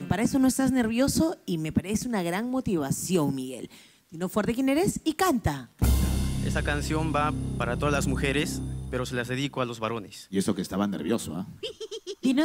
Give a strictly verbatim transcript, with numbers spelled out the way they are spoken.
Para eso no estás nervioso y me parece una gran motivación, Miguel. Dinos fuerte quién eres y canta. Esa canción va para todas las mujeres, pero se las dedico a los varones. Y eso que estaba nervioso, ¿ah? ¿eh?